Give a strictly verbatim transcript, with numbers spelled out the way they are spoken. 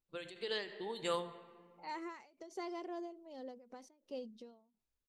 Pero yo quiero del tuyo. Ajá, entonces agarró del mío. Lo que pasa es que yo